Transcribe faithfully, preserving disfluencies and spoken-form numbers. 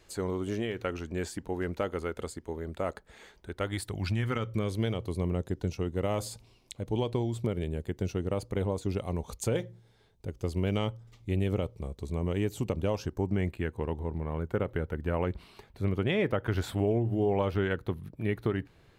Ono totiž nie je tak, že dnes si poviem tak a zajtra si poviem tak. To je takisto už nevratná zmena. To znamená, keď ten človek raz, aj podľa toho usmernenia, keď ten človek raz prehlásil, že áno, chce, tak tá zmena je nevratná. To znamená, je, sú tam ďalšie podmienky, ako rok hormonálnej terapie a tak ďalej. To znamená, to nie je také, že svoj vôľa, že jak to niektorí